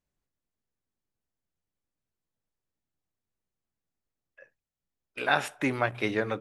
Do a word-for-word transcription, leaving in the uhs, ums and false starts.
Lástima que yo no